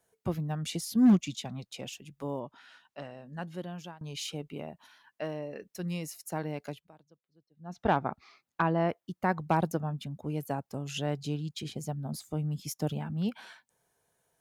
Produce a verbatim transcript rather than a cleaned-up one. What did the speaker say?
powinnam się smucić, a nie cieszyć, bo nadwyrężanie siebie to nie jest wcale jakaś bardzo pozytywna sprawa. Ale i tak bardzo Wam dziękuję za to, że dzielicie się ze mną swoimi historiami.